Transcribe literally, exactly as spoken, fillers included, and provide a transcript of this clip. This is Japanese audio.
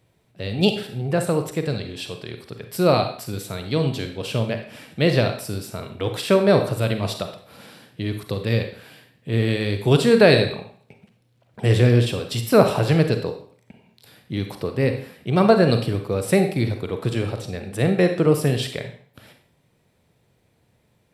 にに打差をつけての優勝ということで、ツアー通算よんじゅうご勝目、メジャー通算ろく勝目を飾りましたということで、えー、ごじゅう代でのメジャー優勝は実は初めてということで、今までの記録はせんきゅうひゃくろくじゅうはちねん全米プロ選手権